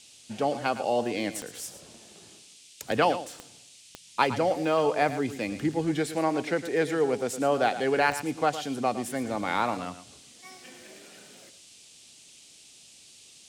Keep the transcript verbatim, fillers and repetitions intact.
don't have all the answers. I don't. I don't know everything. People who just went on the trip to Israel with us know that. They would ask me questions about these things. I'm like, I don't know.